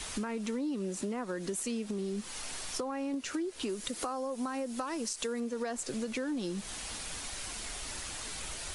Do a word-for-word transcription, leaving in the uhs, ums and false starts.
My dreams never deceive me, so I entreat you to follow my advice during the rest of the journey.